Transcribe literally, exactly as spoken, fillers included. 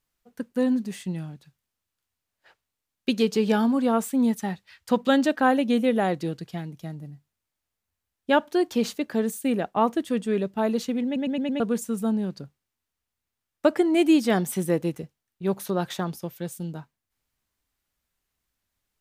yaptıklarını düşünüyordu. Bir gece yağmur yağsın yeter, toplanacak hale gelirler diyordu kendi kendine. Yaptığı keşfi karısıyla, altı çocuğuyla paylaşabilmek sabırsızlanıyordu. "Bakın ne diyeceğim size," dedi yoksul akşam sofrasında.